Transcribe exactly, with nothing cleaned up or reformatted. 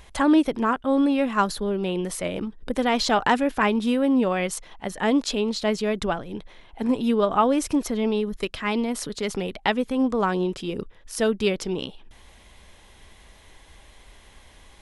Tell me that not only your house will remain the same, but that I shall ever find you and yours as unchanged as your dwelling, and that you will always consider me with the kindness which has made everything belonging to you so dear to me.